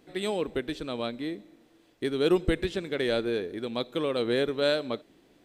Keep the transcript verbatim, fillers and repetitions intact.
ஒரு பெட்டிஷனை வாங்கி இது வெறும் பெட்டிஷன் கிடையாது, இது மக்களோட வேர்வை, மக்